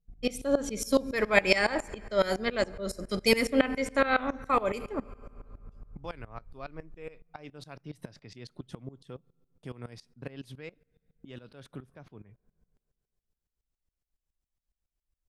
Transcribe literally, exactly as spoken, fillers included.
Artistas así súper variadas y todas me las gozo. ¿Tú tienes un artista favorito? Bueno, actualmente hay dos artistas que sí escucho mucho, que uno es Rels B y el otro es Cruz Cafune.